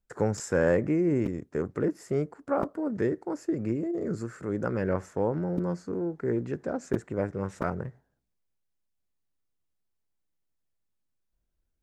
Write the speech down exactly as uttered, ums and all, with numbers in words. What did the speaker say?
consegue ter o Play cinco para poder conseguir usufruir da melhor forma o nosso querido G T A seis que vai lançar, né?